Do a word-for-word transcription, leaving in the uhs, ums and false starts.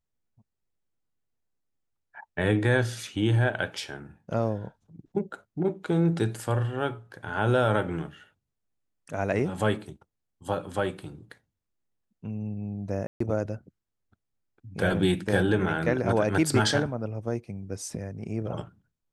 حاجة فيها أكشن. اه. ممكن ممكن تتفرج على راجنر. على ايه؟ فايكنج. فايكنج. مم، ده ايه بقى ده؟ ده يعني ده بيتكلم عن بيتكلم، ما, هو ت- ما اكيد بيتكلم تسمعش. عن الهافايكنج، بس يعني ايه بقى؟